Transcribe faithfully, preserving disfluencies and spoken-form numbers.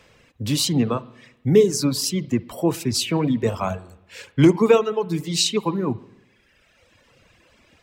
du cinéma, mais aussi des professions libérales. Le gouvernement de Vichy remet au